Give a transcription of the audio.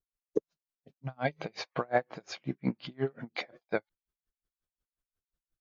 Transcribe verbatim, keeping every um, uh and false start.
At night they spread their sleeping gear and kept their